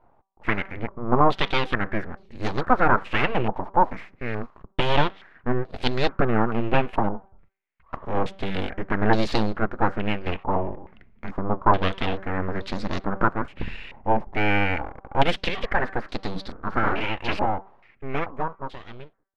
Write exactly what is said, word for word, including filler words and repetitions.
No me gusta que haya fanatismo. Y a mí pues era fan de muchas cosas. Mm. Pero, en mi opinión, en Denfall, este, y también lo dice un crítico de cine de con el fondo cover que habíamos hecho en Cine con Papas, este, eres crítica a las cosas que te gustan. O sea, eso, no, yo, no sé, a mí